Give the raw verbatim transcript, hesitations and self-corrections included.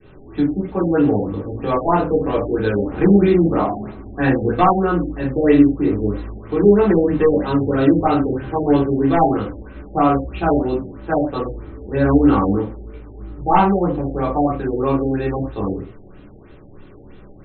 to keep on one mondo, to a quarto proprio del Ringling Brown, and the Baunan e poi il Quirwood. Curiosamente, ancora aiutando il famoso di Baunan, Charles Sutton era un anno. Baunan faceva parte dell'ordine dei massoni.